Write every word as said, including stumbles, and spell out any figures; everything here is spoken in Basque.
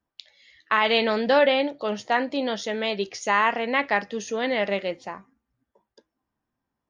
Haren ondoren, Konstantino semerik zaharrenak hartu zuen erregetza.